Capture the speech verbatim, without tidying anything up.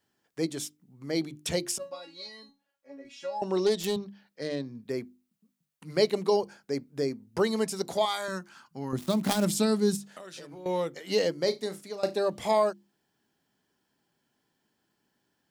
They just maybe take somebody in and they show them religion and they make them go, they they bring them into the choir or some kind of service. Worship board. Yeah, make them feel like they're a part.